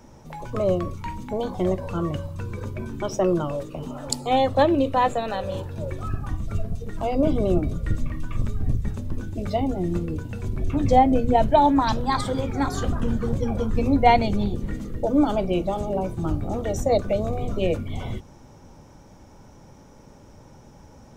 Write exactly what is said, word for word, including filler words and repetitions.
Me, me can come. What's some now? Eh, come me pass on a me. I mean, you join me. Johnny, you brown mammy, actually, not so give me that any. Oh, mammy, they don't like man. I'm just saying, penny there.